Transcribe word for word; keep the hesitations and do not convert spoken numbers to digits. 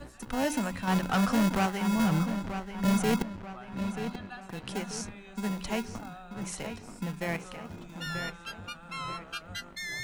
Suppose I'm a kind of uncle and brother in one. And is either for a kiss, I'm going to take one, he said, in a very gallant, in a very